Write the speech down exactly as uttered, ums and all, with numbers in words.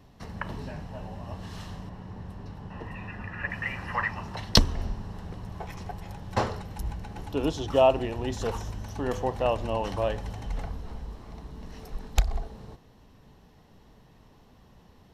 Dude, this has got to be at least a three or four thousand dollar bike.